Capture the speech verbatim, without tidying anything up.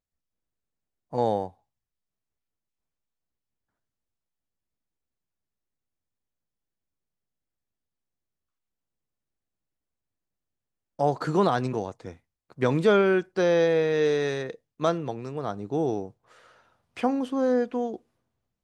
어, 어, 그건 아닌 것 같아. 명절 때만 먹는 건 아니고, 평소에도